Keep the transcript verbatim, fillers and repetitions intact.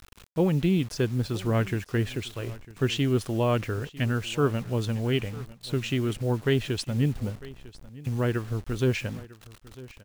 "Oh, indeed," said Missus Rogers graciously, for she was the lodger, and her servant was in waiting, so she was more gracious than intimate, in right of her position.